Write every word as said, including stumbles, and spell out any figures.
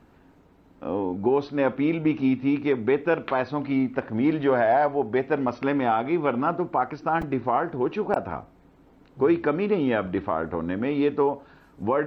गोश्त ने अपील भी की थी कि बेहतर पैसों की तकमील जो है वो बेहतर मसले में आ गई, वरना तो पाकिस्तान डिफॉल्ट हो चुका था। कोई कमी नहीं है अब डिफॉल्ट होने में। ये तो वर्ल्ड